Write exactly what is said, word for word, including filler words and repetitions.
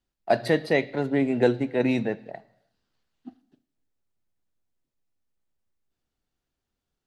अच्छे अच्छे एक्टर्स भी गलती कर ही देते हैं।